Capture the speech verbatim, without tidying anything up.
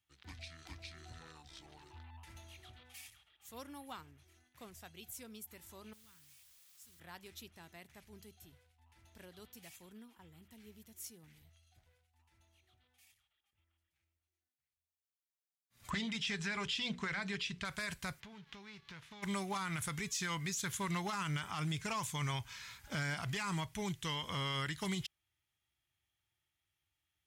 Forno One con Fabrizio mister Forno One su radio città aperta punto it. Prodotti da forno a lenta lievitazione. quindici e zero cinque radio città aperta punto it. Forno One, Fabrizio mister Forno One al microfono. Eh, abbiamo appunto eh, ricominciato